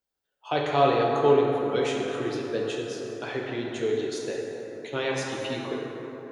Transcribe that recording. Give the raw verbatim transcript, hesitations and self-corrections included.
Hi Carly, I'm calling from Ocean Cruise Adventures. I hope you enjoyed your stay. Can I ask you a few quick